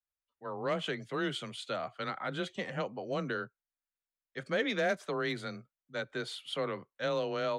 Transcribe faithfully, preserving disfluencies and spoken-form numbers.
we're rushing through some stuff. And I, I just can't help but wonder if maybe that's the reason that this sort of LOL